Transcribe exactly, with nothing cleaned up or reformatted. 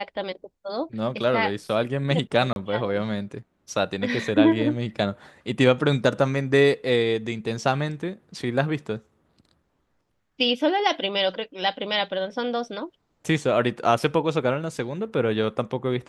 exactamente todo. No, claro, lo Está hizo alguien súper mexicano, pues planeado. obviamente. O sea, tiene que ser alguien mexicano. Y te iba a preguntar también de, eh, de Intensamente, ¿sí la has visto? Sí, solo la primera, creo, la primera, perdón, son dos, ¿no? Sí, so- ahorita, hace poco sacaron la segunda, pero yo tampoco he visto